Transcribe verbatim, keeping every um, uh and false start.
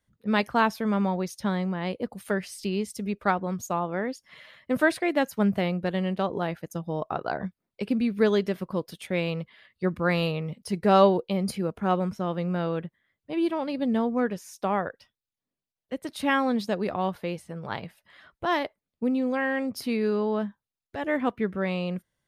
In my classroom, I'm always telling my ickle firsties to be problem solvers. In first grade, that's one thing, but in adult life, it's a whole other. It can be really difficult to train your brain to go into a problem-solving mode. Maybe you don't even know where to start. It's a challenge that we all face in life. But when you learn to better help your brain